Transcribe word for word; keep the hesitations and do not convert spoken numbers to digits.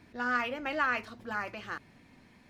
ไลน์ได้ไหมไลน์ท็อปไลน์ไปหา